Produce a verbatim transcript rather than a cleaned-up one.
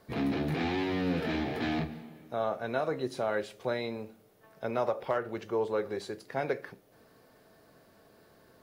Uh, another guitar is playing another part which goes like this. It's kind of